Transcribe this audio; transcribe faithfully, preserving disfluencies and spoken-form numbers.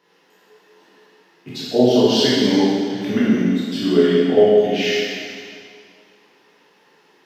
It also signaled a commitment to a hawkish